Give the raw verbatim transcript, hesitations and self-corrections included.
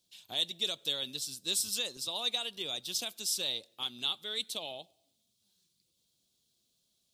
I had to get up there, and this is this is it. This is all I got to do. I just have to say, I'm not very tall.